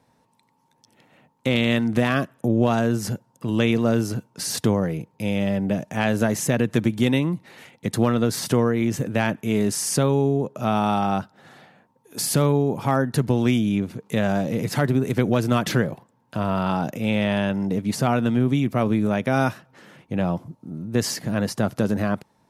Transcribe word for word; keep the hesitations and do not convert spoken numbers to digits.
And that was Layla's story. And as I said at the beginning, it's one of those stories that is so uh, so hard to believe. Uh, it's hard to believe if it was not true. Uh, and if you saw it in the movie, you'd probably be like, ah, you know, this kind of stuff doesn't happen.